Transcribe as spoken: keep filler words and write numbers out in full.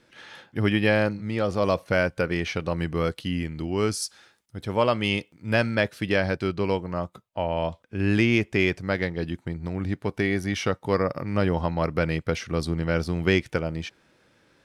Hogy ugye mi az alapfeltevésed, amiből kiindulsz, hogyha valami nem megfigyelhető dolognak a létét megengedjük, mint null hipotézis, akkor nagyon hamar benépesül az univerzum, végtelen is.